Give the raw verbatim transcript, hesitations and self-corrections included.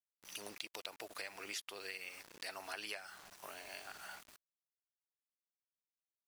ningún tipo tampoco que hayamos visto de, de anomalía eh,